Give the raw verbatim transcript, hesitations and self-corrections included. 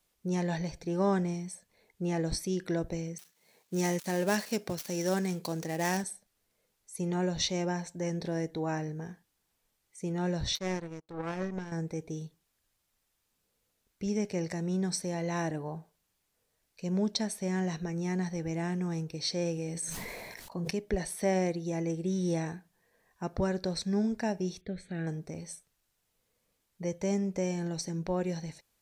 ni a los lestrigones, ni a los cíclopes, ni al salvaje Poseidón encontrarás si no los llevas dentro de tu alma, si no los yergue tu alma ante ti. Pide que el camino sea largo, que muchas sean las mañanas de verano en que llegues, con qué placer y alegría, a puertos nunca vistos antes. Detente en los emporios de